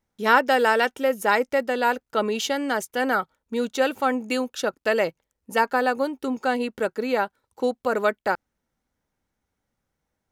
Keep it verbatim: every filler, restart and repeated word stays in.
ह्या दलालांतले जायते दलाल कमिशन नासतना म्युच्युअल फंड दिवंक शकतले, जाका लागून तुमकां ही प्रक्रिया खूब परवडटा.